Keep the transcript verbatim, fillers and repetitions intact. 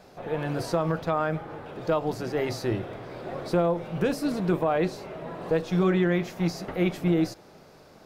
And in the summertime, it doubles as A C. So this is a device that you go to your H V A C